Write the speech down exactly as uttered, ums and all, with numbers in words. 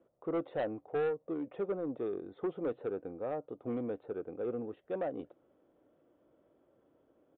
그렇지 않고 또 최근에 이제 소수 매체라든가 또 독립 매체라든가 이런 곳이 꽤 많이